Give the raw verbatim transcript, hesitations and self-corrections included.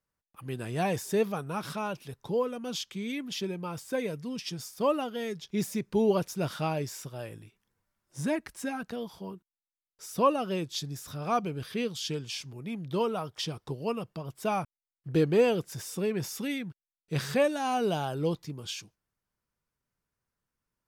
המניה הסבה נחת לכל המשקיעים שלמעשה ידעו שסולארג' היא סיפור הצלחה ישראלי. זה קצה הקרחון. סולארג' שנסחרה במחיר של שמונים דולר כשהקורונה פרצה במרץ עשרים עשרים, החלה לעלות עם השוק.